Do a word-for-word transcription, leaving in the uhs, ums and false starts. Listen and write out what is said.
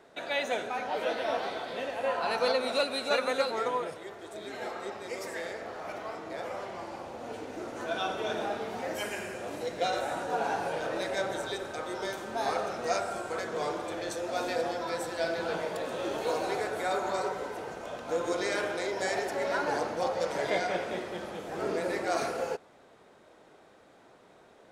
काय सर अरे पहले विजुअल विजुअल पहले फोटो हमने कहा पिछले अभी मैं बाहर था तो बड़े कॉन्ग्रेचुलेशन वाले हमें मैसेज आने लगे तो हमने कहा क्या हुआ तो बोले यार नई मैरिज के लिए बहुत बहुत बधाइयाँ। मैंने कहा